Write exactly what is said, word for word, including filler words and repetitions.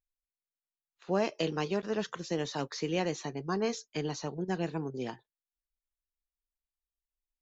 Fue el mayor de los cruceros auxiliares alemanes en la Segunda Guerra Mundial.